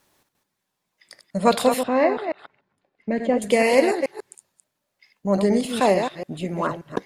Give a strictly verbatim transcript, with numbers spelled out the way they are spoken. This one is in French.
Votre frère ? Mathias Gaël ? Mon demi-frère, du moins.